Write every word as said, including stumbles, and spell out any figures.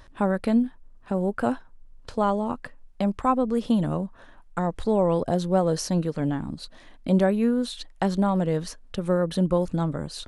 Hurricane, Hauka, Tlaloc, and probably Hino are plural as well as singular nouns, and are used as nominatives to verbs in both numbers.